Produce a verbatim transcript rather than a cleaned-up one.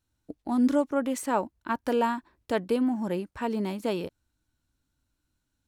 अन्ध्र प्रदेशआव आतला तड्डे महरै फालिनाय जायो।